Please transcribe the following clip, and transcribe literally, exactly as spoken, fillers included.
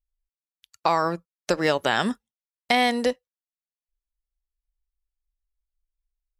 are the real them. And